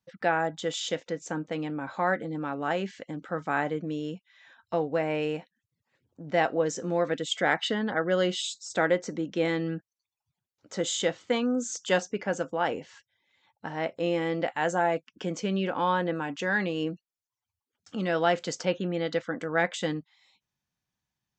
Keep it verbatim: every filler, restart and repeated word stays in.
God just shifted something in my heart and in my life and provided me a way that was more of a distraction, I really sh- started to begin to shift things just because of life. Uh, and as I continued on in my journey, you know, life just taking me in a different direction,